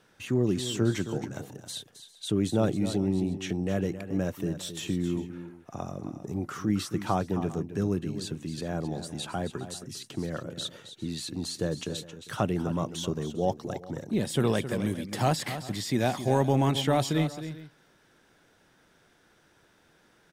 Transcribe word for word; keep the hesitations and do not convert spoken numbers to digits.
purely surgical methods. So he's not using any genetic methods to um, increase the cognitive abilities of these animals, these hybrids, these chimeras. He's instead just cutting them up so they walk like men. Yeah, sort of like that movie Tusk. Did you see that horrible monstrosity?